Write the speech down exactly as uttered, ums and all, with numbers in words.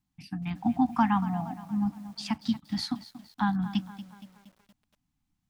ですね。午後からももうシャキッとそあので